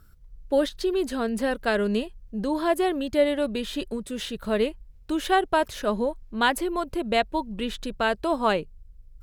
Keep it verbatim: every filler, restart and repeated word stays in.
পশ্চিমী ঝঞ্ঝার কারণে দুহাজার মিটারেরও বেশি উঁচু শিখরে তুষারপাত সহ মাঝে মধ্যে ব্যাপক বৃষ্টিপাতও হয়।